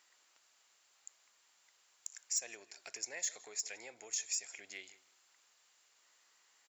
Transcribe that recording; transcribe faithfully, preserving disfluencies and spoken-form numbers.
салют а ты знаешь в какой стране больше всех людей